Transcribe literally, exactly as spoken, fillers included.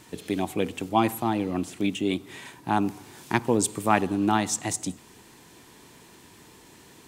It's been offloaded to Wi-Fi, you're on three G. Um, Apple has provided a nice S D